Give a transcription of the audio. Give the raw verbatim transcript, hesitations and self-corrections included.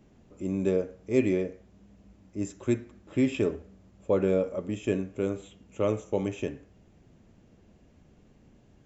in the area is crucial for the ambition trans transformation.